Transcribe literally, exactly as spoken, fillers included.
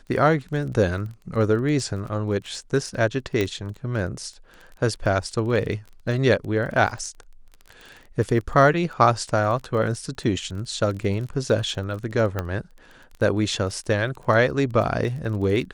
The argument then, or the reason on which this agitation commenced, has passed away, and yet we are asked, if a party hostile to our institutions shall gain possession of the government, that we shall stand quietly by and wait